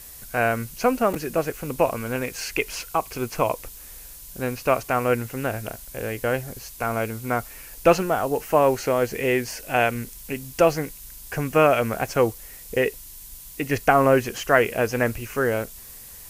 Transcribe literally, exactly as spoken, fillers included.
Um, sometimes it does it from the bottom and then it skips up to the top and then starts downloading from there. No, there you go, it's downloading from now. Doesn't matter what file size it is, um, it doesn't convert them at all. It it just downloads it straight as an M P three.